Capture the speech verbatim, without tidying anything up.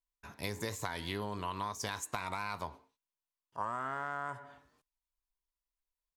Es desayuno, no seas tarado. Ah,